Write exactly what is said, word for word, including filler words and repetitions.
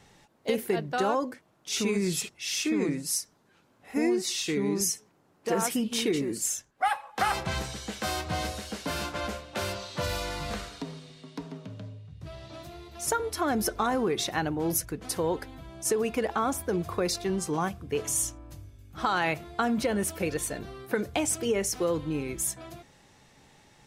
If a dog chews shoes, whose shoes does he choose? Sometimes I wish animals could talk so we could ask them questions like this. Hi, I'm Janice Peterson from S B S World News.